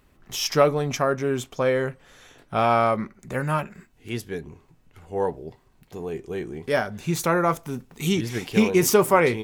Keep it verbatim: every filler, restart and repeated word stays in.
struggling Chargers player. Um, they're not. He's been horrible the late lately. Yeah, he started off the he. He's been killing he, it's so funny.